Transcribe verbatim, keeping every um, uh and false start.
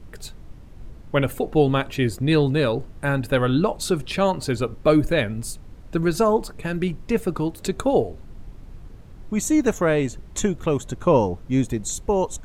When a football match is nil-nil and there are lots of chances at both ends, the result can be difficult to call. We see the phrase too close to call used in sports